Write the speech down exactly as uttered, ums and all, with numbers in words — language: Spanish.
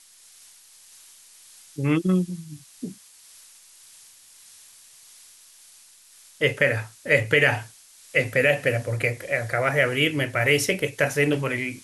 Mm. Espera, espera, espera, espera, porque acabas de abrir, me parece que estás yendo por el